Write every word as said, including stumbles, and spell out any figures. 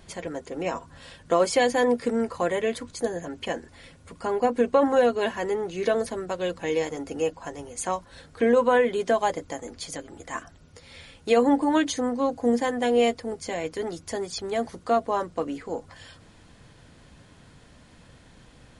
차를 만들며 러시아산 금 거래를 촉진하는 한편 북한과 불법 무역을 하는 유령 선박을 관리하는 등의 관행에서 글로벌 리더가 됐다는 지적입니다. 이어 홍콩을 중국 공산당에 통치하에 둔 이천이십 년 국가보안법 이후